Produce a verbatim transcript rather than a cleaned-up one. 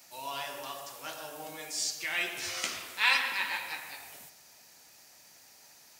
Oh, I love to let a woman skate.